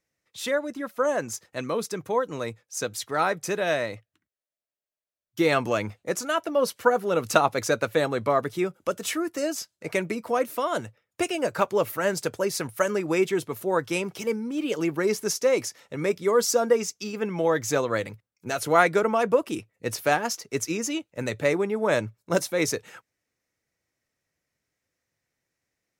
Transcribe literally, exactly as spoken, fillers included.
Share with your friends, and most importantly, subscribe today. Gambling. It's not the most prevalent of topics at the family barbecue, but the truth is, it can be quite fun. Picking a couple of friends to play some friendly wagers before a game can immediately raise the stakes and make your Sundays even more exhilarating. And that's why I go to MyBookie. It's fast, it's easy, and they pay when you win. Let's face it,